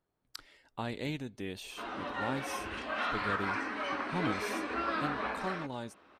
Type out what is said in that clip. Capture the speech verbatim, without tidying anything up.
I ate a dish with rice, spaghetti, hummus, and caramelized